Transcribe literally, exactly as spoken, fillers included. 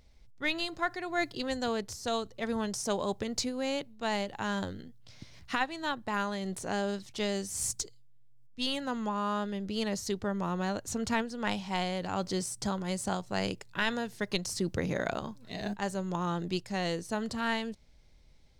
bringing Parker to work, even though it's so everyone's so open to it, but um, having that balance of just being the mom and being a super mom. I, sometimes in my head, I'll just tell myself like I'm a freaking superhero yeah. as a mom, because sometimes